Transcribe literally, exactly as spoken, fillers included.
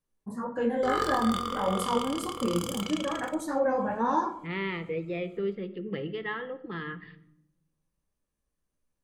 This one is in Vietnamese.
Sau cây nó lớn lên, đầu sâu nó xuất hiện, chứ trước đó đã có sâu đâu bà đó. À, thì vậy tôi sẽ chuẩn bị cái đó lúc mà